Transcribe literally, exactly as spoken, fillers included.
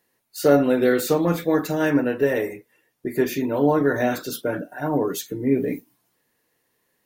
Suddenly, there is so much more time in a day because she no longer has to spend hours commuting.